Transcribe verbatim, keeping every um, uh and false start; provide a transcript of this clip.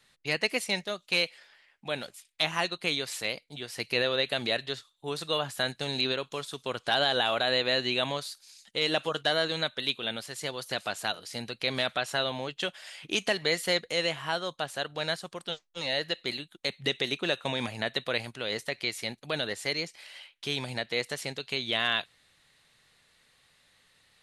Fíjate que siento que, bueno, es algo que yo sé, yo sé que debo de cambiar. Yo juzgo bastante un libro por su portada a la hora de ver, digamos, eh, la portada de una película. No sé si a vos te ha pasado. Siento que me ha pasado mucho y tal vez he, he dejado pasar buenas oportunidades de, peli- eh, de película, como imagínate, por ejemplo, esta que siento, bueno, de series, que imagínate esta, siento que ya